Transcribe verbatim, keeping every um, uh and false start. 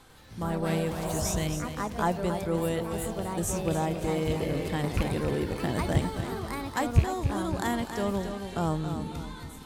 my way of just saying, I've been, I've been through it, this is what I, this is what I did, and kind of take it or leave it kind of thing. I tell little anecdotal um,